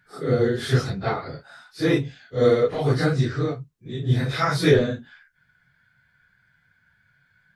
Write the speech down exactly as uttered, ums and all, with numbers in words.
呃是很大的。所以呃，包括张继科，你你看他虽然